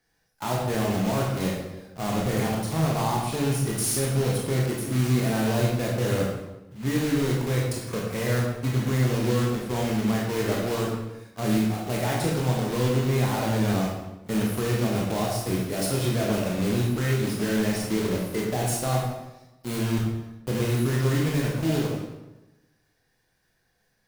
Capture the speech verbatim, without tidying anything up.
out there on the market, uh, but they have a ton of options. It's simple, it's quick, it's easy, and I like that they're really, really quick to prepare. You can bring them to work, you throw them in the microwave at work. Uh, you, like I took them on the road with me. I had them in, a, in the fridge on the bus. They, yeah, especially if you have like a mini fridge, it's very nice to be able to fit that stuff in the mini fridge or even in a cooler.